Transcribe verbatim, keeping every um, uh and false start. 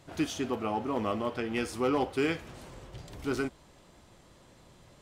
Faktycznie dobra obrona, no te niezłe loty prezent